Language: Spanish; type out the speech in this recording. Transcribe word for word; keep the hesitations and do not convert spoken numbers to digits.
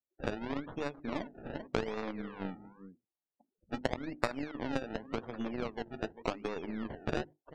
denuncias, ¿no? Eh, para mí, para mí una de las cosas muy difíciles es cuando en un estrés